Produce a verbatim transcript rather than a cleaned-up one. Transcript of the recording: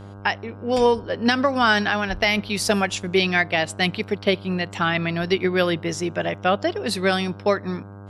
I, well, number one, I want to thank you so much for being our guest. Thank you for taking the time. I know that you're really busy, but I felt that it was really important